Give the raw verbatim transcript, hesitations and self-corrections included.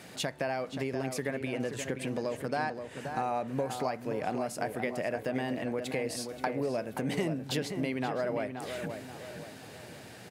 check that out. Check the that links out. are going to be in the description below for that, uh, most likely, unless I forget to edit them in, in which case I will edit them in, just maybe not right away.